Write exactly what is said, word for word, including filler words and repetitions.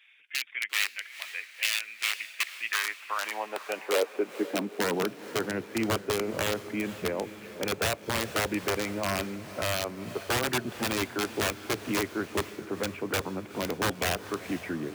Dispute's going to go out next Monday, and there'll be sixty days for anyone that's interested to come forward. They're going to see what the R F P entails, and at that point they'll be bidding on um, the four hundred ten acres, plus fifty acres, which the provincial government's going to hold back for future use.